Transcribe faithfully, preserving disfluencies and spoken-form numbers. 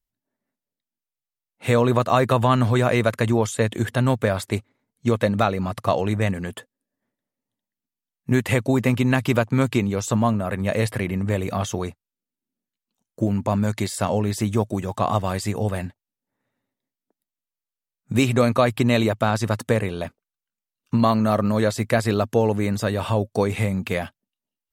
He olivat aika vanhoja eivätkä juosseet yhtä nopeasti, joten välimatka oli venynyt. Nyt he kuitenkin näkivät mökin, jossa Magnarin ja Estridin veli asui. Kunpa mökissä olisi joku, joka avaisi oven. Vihdoin kaikki neljä pääsivät perille. Magnar nojasi käsillä polviinsa ja haukkoi henkeä.